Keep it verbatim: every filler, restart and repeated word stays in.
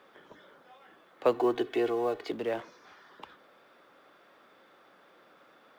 погода первого октября